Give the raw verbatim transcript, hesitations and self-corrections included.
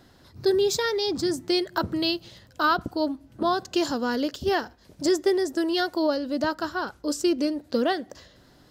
तुनिशा ने जिस दिन अपने आप को मौत के हवाले किया, जिस दिन इस दुनिया को अलविदा कहा, उसी दिन तुरंत